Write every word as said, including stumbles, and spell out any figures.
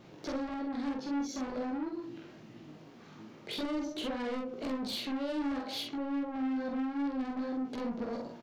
Jalan Haji Salam, please drive in Sri Lakshmi Narayanan Temple.